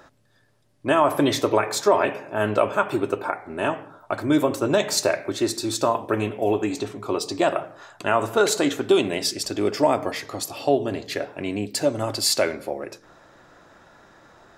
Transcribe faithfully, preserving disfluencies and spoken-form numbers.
Now I've finished the black stripe and I'm happy with the pattern now, I can move on to the next step, which is to start bringing all of these different colours together. Now the first stage for doing this is to do a dry brush across the whole miniature, and you need Terminatus stone for it.